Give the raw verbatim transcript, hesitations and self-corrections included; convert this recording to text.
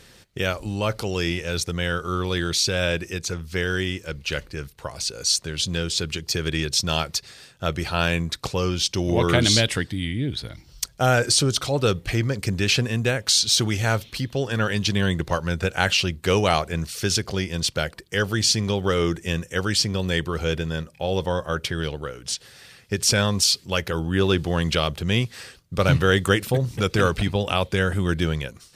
Yeah, luckily, as the mayor earlier said, it's a very objective process. There's no subjectivity. It's not uh, behind closed doors. What kind of metric do you use then? Uh, so it's called a pavement condition index. So we have people in our engineering department that actually go out and physically inspect every single road in every single neighborhood and then all of our arterial roads. It sounds like a really boring job to me, but I'm very grateful that there are people out there who are doing it.